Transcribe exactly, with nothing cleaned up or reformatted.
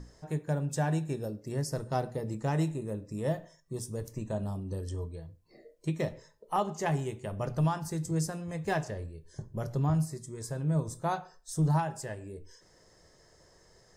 के कर्मचारी की गलती है, सरकार के अधिकारी की गलती है कि उस व्यक्ति का नाम दर्ज हो गया। ठीक है, अब चाहिए क्या? वर्तमान सिचुएशन में क्या चाहिए? वर्तमान सिचुएशन में उसका सुधार चाहिए।